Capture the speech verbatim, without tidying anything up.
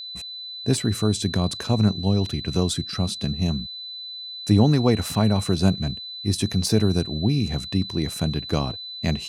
This refers to God's covenant loyalty to those who trust in Him. The only way to fight off resentment is to consider that we have deeply offended God, and